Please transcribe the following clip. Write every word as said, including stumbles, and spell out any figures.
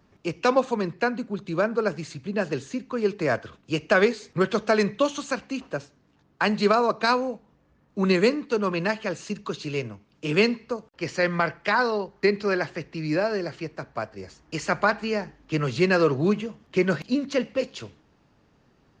Estamos fomentando y cultivando las disciplinas del circo y el teatro. Y esta vez, nuestros talentosos artistas han llevado a cabo un evento en homenaje al circo chileno. Evento que se ha enmarcado dentro de las festividades de las fiestas patrias. Esa patria que nos llena de orgullo, que nos hincha el pecho.